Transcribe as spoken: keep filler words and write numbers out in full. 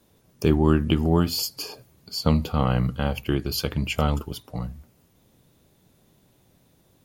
They were divorced some time after the second child was born.